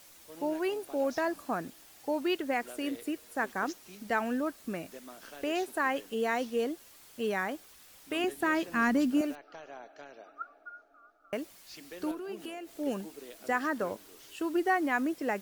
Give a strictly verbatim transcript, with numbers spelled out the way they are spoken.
CoWIN portal ᱠᱷᱚᱱ covid vaccine ᱥᱤᱫ ᱥᱟᱠᱟᱢ ᱰᱟᱣᱩᱱᱞᱳᱰ ᱢᱮ ᱯᱮ ᱥᱟᱭ ᱮᱭᱟᱭ ᱜᱮᱞ ᱮᱭᱟᱭ, ᱯᱮ ᱥᱟᱭ ᱟᱨᱮ ᱜᱮᱞ ᱛᱩᱨᱩᱭ ᱜᱮᱞ ᱯᱩᱱ ᱡᱟᱦᱟᱸ ᱫᱚ ᱥᱩᱵᱤᱫᱟ ᱧᱟᱢᱤᱡ ᱞᱟᱹᱜᱤᱫ